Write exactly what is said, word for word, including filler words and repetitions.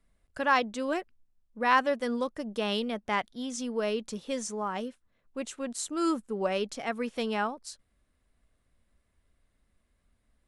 Could I do it, rather than look again at that easy way to his life, which would smooth the way to everything else?